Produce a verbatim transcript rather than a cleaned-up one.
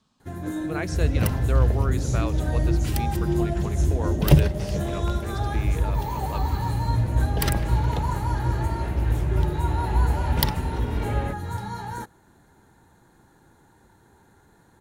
When I said, you know, there are worries about what this could mean for twenty twenty-four, where this, you know, continues to be uh,